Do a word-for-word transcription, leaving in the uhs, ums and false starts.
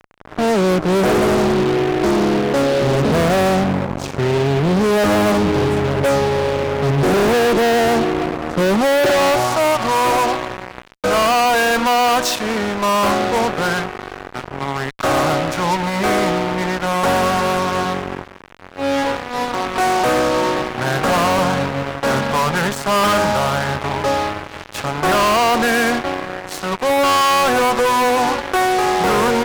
나의 마지막 고백 너의 감정입니다. 내가 몇 번을 산다 해도 천년을 수고하여도